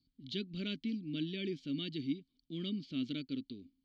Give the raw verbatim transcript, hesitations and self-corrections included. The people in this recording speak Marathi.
जगभरातील मल्याळी समाजही ओणम साजरा करतो.